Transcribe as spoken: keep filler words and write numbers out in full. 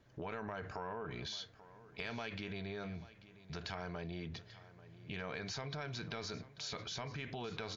What are my priorities? Am I getting in the time I need? You know, and sometimes it doesn't, so, some people it doesn't